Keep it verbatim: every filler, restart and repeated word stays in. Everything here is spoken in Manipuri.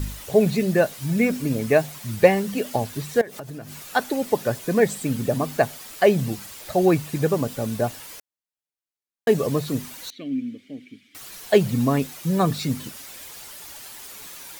ꯈꯣꯡꯖꯤꯟꯗ ꯂꯦꯞꯂꯤꯉꯩꯗ ꯕꯦꯡꯛꯀꯤ ꯑꯣꯐꯤꯁꯔ ꯑꯗꯨꯅ ꯑꯇꯣꯞꯄ ꯀꯁꯇꯃꯔꯁꯤꯡꯒꯤꯗꯃꯛꯇ ꯑꯩꯕꯨ ꯊꯑꯣꯏꯈꯤꯗꯕ ꯃꯇꯝꯗ ꯑꯩꯕꯨ ꯑꯃꯁꯨꯡ ꯁꯥꯎꯅꯤꯡꯕ ꯐꯥꯎꯈꯤ꯫ ꯑꯩꯒꯤ ꯃꯥꯏ ꯉꯥꯡꯁꯤꯟꯈꯤ꯫